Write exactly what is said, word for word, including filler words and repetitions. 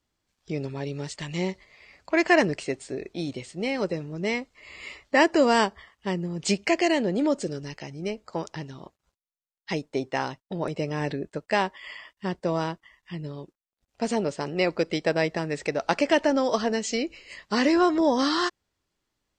いうのもありましたね。これからの季節いいですね、おでんもね。で、あとは、あの、実家からの荷物の中にね、こあの、入っていた思い出があるとか、あとは、あの、パサンドさんね、送っていただいたんですけど、開け方のお話、あれはもう、ああ、